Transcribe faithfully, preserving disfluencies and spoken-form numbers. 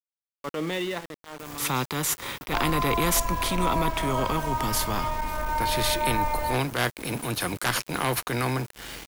Vaters, der einer der ersten Kinoamateure Europas war. Das ist in Kronberg in unserem Garten aufgenommen.